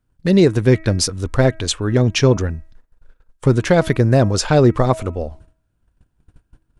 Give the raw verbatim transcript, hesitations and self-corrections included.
Many of the victims of the practice were young children, for the traffic in them was highly profitable.